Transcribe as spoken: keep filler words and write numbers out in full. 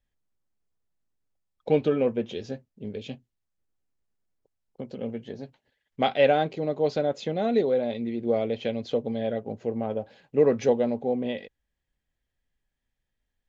Contro il norvegese, invece. Contro il norvegese. Ma era anche una cosa nazionale o era individuale? Cioè, non so come era conformata. Loro giocano come